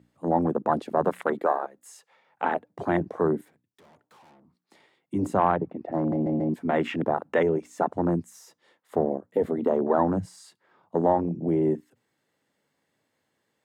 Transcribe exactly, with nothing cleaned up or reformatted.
along with a bunch of other free guides at plant proof dot com. Inside, it contains information about daily supplements for everyday wellness, along with